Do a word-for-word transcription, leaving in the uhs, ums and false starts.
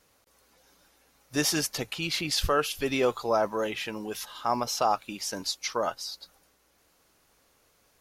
This is Takeshi's first video collaboration with Hamasaki since Trust.